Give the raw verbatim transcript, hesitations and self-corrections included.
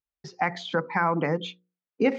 extra poundage. If